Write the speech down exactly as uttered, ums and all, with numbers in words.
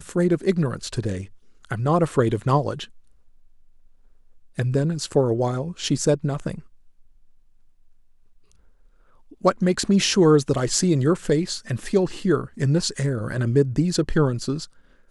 afraid of ignorance today. I'm not afraid of knowledge." And then, as for a while, she said nothing. "What makes me sure is that I see in your face and feel here, in this air and amid these appearances,